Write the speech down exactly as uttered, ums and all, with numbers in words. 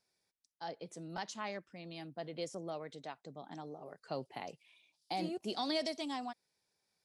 Uh, it's a much higher premium, but it is a lower deductible and a lower copay. And you- the only other thing I want